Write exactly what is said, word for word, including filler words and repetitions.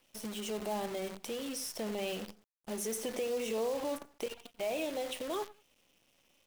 de jogar, né? Tem isso também. Às vezes tu tem o jogo, tem ideia, né? Tipo, não,